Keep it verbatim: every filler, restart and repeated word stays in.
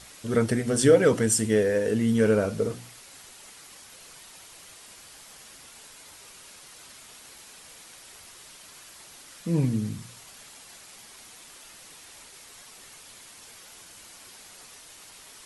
durante l'invasione o pensi che li ignorerebbero? Mm,